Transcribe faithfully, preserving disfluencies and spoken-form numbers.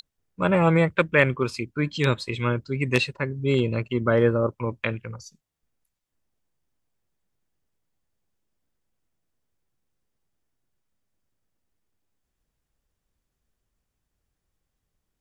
মানে আমি একটা প্ল্যান করছি, তুই কি ভাবছিস? মানে তুই কি দেশে থাকবি নাকি বাইরে যাওয়ার কোনো প্ল্যান ট্যান আছে?